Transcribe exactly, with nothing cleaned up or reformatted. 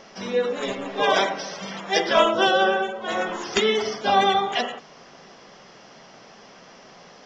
And brother and sister.